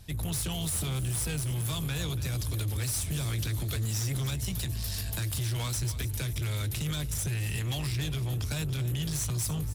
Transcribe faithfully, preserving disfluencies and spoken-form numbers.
Et conscience du seize au vingt mai au théâtre de Bressuire avec la compagnie Zygomatic qui jouera ses spectacles Climax et Manger devant près de mille cinq cents